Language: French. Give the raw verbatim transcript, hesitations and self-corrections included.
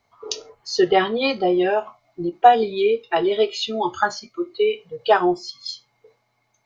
Ce dernier, d'ailleurs, n'est pas lié à l'érection en principauté de Carency.